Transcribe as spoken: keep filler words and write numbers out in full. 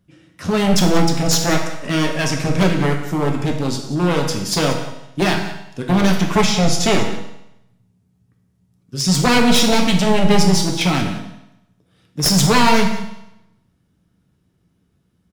claim to want to construct a, as a competitor for the people's loyalty. So, yeah, they're going after Christians too. This is why we should not be doing business with China. This is why